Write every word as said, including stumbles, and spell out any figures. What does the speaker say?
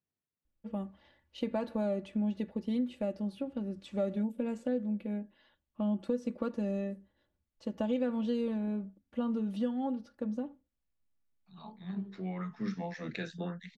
Enfin, je sais pas, toi, tu manges des protéines, tu fais attention, enfin, tu vas de ouf à la salle, donc euh, enfin, toi, c'est quoi? t'as- t'as- T'arrives à manger euh, plein de viande, des trucs comme ça? Alors, moi, pour le coup, je mange quasiment uniquement